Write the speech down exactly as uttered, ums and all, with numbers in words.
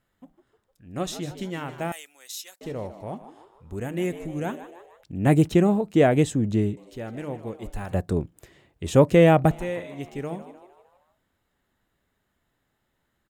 No ciakinya thaa imwe cia kiroko mbura nĩ kura na gĩkĩro kĩa gĩcunjĩ kĩa mĩrongo ĩtandatũ. Icoke yambate gĩkĩro